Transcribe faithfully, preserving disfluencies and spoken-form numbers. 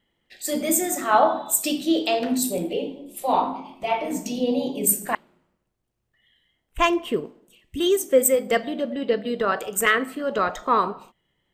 So this is how sticky ends will be formed. That is, D N A is cut. Thank you. Please visit w w w dot examfear dot com